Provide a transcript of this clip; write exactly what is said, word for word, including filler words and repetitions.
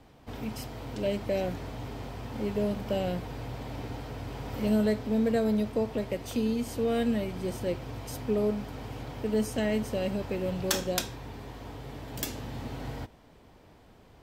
It's like a, you don't, uh, you know, like, remember that when you cook like a cheese one, it just like explode to the side, so I hope I don't do that.